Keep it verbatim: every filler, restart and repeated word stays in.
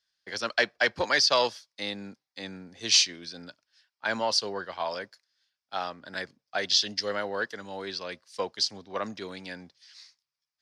because I'm, I I put myself in in his shoes, and I'm also a workaholic, um, and I I just enjoy my work, and I'm always like focusing with what I'm doing, and